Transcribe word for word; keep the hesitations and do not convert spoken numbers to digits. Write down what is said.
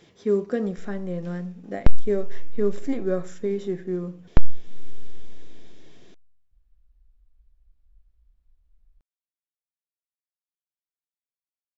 he will 跟你翻脸 [one] like he will he will flip your face with you